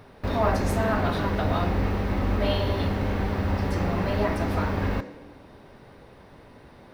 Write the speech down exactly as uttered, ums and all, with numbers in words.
พอจะทราบแล้วค่ะแต่ว่าไม่จริงๆไม่อยากจะฟัง